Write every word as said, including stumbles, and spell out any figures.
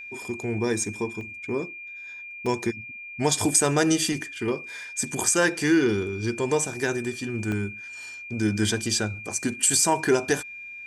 propres combats et ses propres, tu vois. Donc, euh, moi, je trouve ça magnifique, tu vois. C'est pour ça que euh, j'ai tendance à regarder des films de, de, de Jackie Chan. Parce que tu sens que la personne